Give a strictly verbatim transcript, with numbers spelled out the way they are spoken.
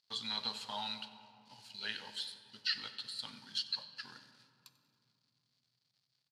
was another round of layoffs which led to some restructuring.